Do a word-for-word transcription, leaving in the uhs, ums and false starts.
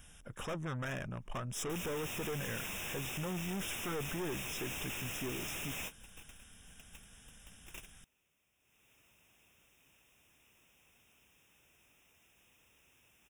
A clever man, upon so delicate an air, has no use for a beard save to conceal his teeth.